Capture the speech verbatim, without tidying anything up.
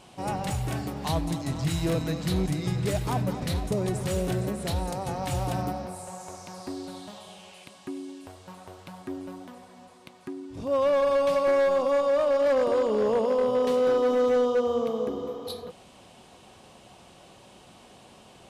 আমি জীবন জুড়িয়ে আমনে তোই সরসা हो